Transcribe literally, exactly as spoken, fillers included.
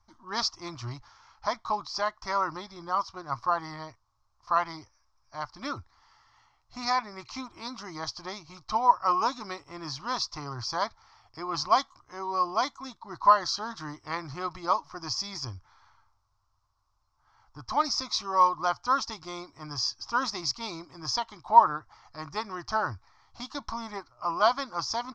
wrist injury, head coach Zach Taylor made the announcement on Friday, Friday afternoon. He had an acute injury yesterday. He tore a ligament in his wrist, Taylor said. It was like it will likely require surgery, and he'll be out for the season. The twenty-six-year-old left Thursday game in the Thursday's game in the second quarter and didn't return. He completed eleven of seventeen